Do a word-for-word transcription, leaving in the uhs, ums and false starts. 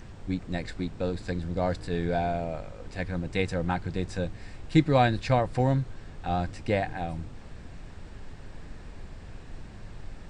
week, next week, both things in regards to uh, Techonomic data or macro data. Keep your eye on the chart forum uh, to get um,